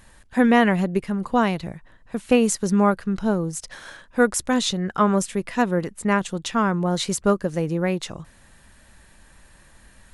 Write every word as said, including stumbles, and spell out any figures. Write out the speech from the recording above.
Her manner had become quieter, her face was more composed, her expression almost recovered its natural charm while she spoke of Lady Rachel.